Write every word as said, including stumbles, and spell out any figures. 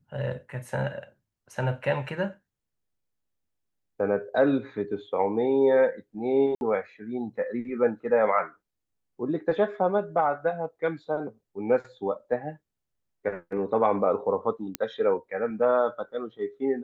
آه، كانت سنة سنة كام كده؟ سنة ألف وتسعمية واتنين وعشرين تقريبا كده يا معلم. واللي اكتشفها مات بعدها بكام سنة، والناس وقتها كانوا طبعا بقى الخرافات منتشرة والكلام ده، فكانوا شايفين